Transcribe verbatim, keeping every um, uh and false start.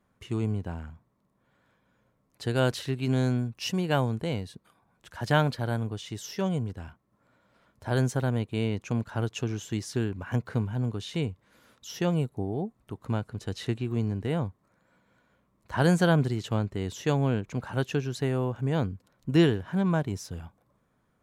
비오입니다. 제가 즐기는 취미 가운데 가장 잘하는 것이 수영입니다. 다른 사람에게 좀 가르쳐 줄 수 있을 만큼 하는 것이 수영이고 또 그만큼 제가 즐기고 있는데요. 다른 사람들이 저한테 수영을 좀 가르쳐 주세요 하면 늘 하는 말이 있어요.